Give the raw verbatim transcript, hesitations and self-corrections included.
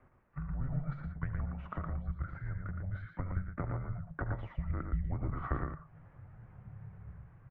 Luego de desempeñó los cargos de presidente municipal de Tamazula y Guadalajara.